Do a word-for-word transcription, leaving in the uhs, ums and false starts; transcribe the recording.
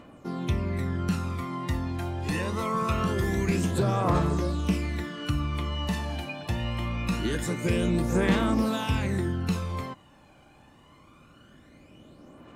Yeah, the road is dark. It's a thin, thin line.